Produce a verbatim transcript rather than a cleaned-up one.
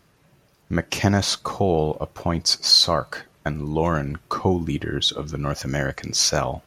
McKennis-Cole appoints Sark and Loren co-leaders of the North American cell.